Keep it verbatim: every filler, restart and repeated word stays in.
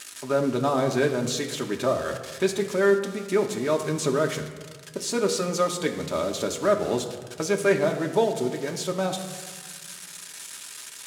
Then denies it and seeks to retire, is declared to be guilty of insurrection. Its citizens are stigmatized as rebels, as if they had revolted against a master.